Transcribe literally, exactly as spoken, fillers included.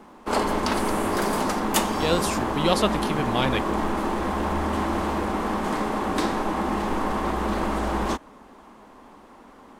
Yeah, that's true. But you also have to keep in mind, like,